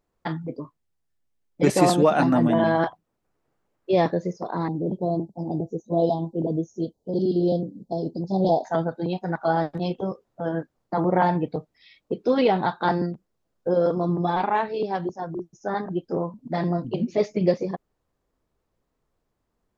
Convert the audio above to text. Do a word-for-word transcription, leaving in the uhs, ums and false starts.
gitu. Jadi kalau Kesiswaan misalkan ada namanya. ya kesiswaan. Jadi kalau misalkan ada siswa yang tidak disiplin, entah itu misalnya salah satunya kenakalannya itu eh, tawuran gitu. Itu yang akan eh, memarahi habis-habisan gitu dan Mhm. menginvestigasi